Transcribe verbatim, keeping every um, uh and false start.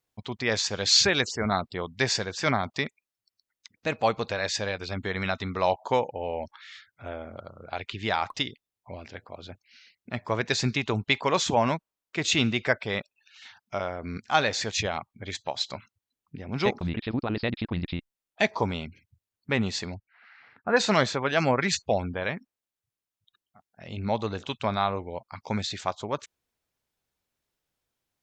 potuti essere selezionati o deselezionati per poi poter essere ad esempio eliminati in blocco o eh, archiviati o altre cose. Ecco, avete sentito un piccolo suono che ci indica che ehm, Alessio ci ha risposto. Andiamo giù. Eccomi, ricevuto alle sedici e quindici. Eccomi, benissimo. Adesso noi, se vogliamo rispondere in modo del tutto analogo a come si fa su WhatsApp,